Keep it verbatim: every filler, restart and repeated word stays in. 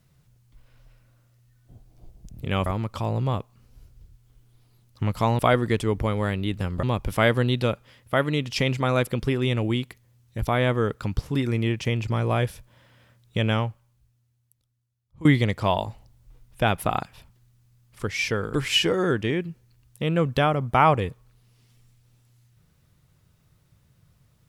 You know, I'm going to call them up. I'm going to call them if I ever get to a point where I need them. I'm up. If I ever need to, if I ever need to change my life completely in a week, if I ever completely need to change my life, you know, who are you going to call? Fab Five. For sure. For sure, dude. Ain't no doubt about it.